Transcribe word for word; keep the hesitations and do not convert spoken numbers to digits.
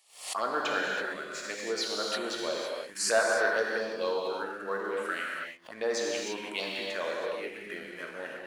On returning to Nicholas went up to his wife, who sat with her head bent low over her embroidery frame, and as usual began to tell her what he had been doing that morning.